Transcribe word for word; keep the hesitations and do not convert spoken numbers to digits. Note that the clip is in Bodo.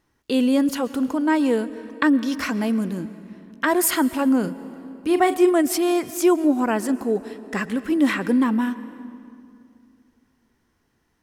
एलियन सावथुनखौ नायो आं गिखांनाय मोनो आरो सानफ्लाङो बेबायदि मोनसे जिउ महरा जोंखौ गाग्लोबफैनो हागोन नामा।